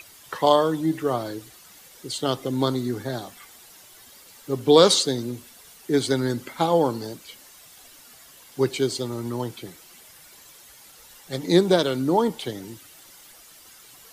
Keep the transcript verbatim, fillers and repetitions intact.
car you drive. It's not the money you have. The blessing is an empowerment, which is an anointing. And in that anointing,